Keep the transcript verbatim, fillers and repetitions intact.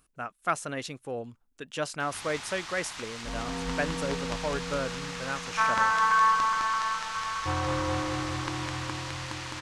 That fascinating form that just now swayed so gracefully in the dance bends over the horrid burden without a shudder.